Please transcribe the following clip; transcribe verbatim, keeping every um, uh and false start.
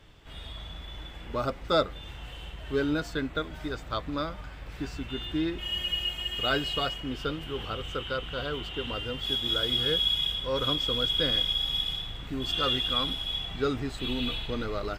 बहत्तर wellness centre की स्थापना की स्वीकृति राज्य स्वास्थ्य मिशन जो भारत सरकार का है उसके माध्यम से दिलाई है और हम समझते हैं कि उसका भी काम जल्द ही शुरू होने वाला है।